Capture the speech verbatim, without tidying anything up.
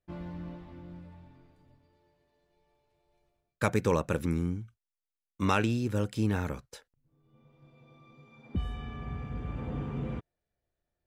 Kapitola první. Malý velký národ.